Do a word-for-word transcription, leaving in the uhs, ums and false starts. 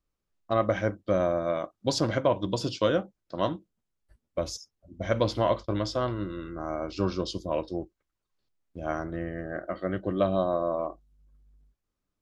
انا بحب آه، بص انا بحب عبد الباسط شويه، تمام. بس بحب اسمع اكتر مثلا آه، جورج وسوف على طول، يعني اغانيه كلها